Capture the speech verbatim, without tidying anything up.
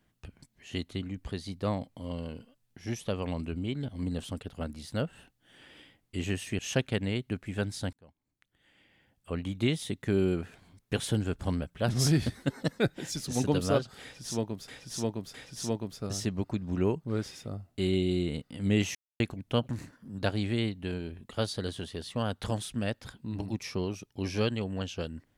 j'ai été élu président euh, juste avant l'an deux mille, en mille neuf cent quatre-vingt-dix-neuf, et je suis chaque année depuis vingt-cinq ans. Alors, l'idée, c'est que personne ne veut prendre ma place. Oui. c'est, souvent c'est, comme ça. c'est souvent comme ça. C'est souvent comme ça. C'est souvent comme ça. C'est beaucoup de boulot. Ouais, c'est ça. Et mais je suis très content d'arriver, de, grâce à l'association, à transmettre mmh. beaucoup de choses aux jeunes et aux moins jeunes.